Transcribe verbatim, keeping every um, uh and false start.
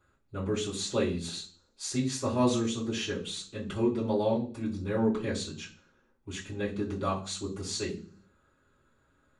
Numbers of slaves seized the hawsers of the ships and towed them along through the narrow passage which connected the docks with the sea.